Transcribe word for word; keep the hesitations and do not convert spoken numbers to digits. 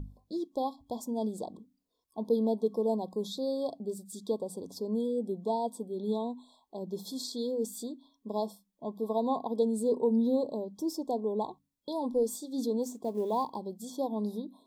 hyper personnalisable. On peut y mettre des colonnes à cocher, des étiquettes à sélectionner, des dates, des liens, euh, des fichiers aussi. Bref, on peut vraiment organiser au mieux euh, tout ce tableau-là. Et on peut aussi visionner ce tableau-là avec différentes vues